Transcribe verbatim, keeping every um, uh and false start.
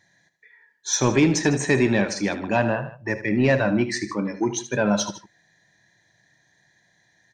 Sovint sense diners i amb gana, depenia d'amics i coneguts per a la subsistència.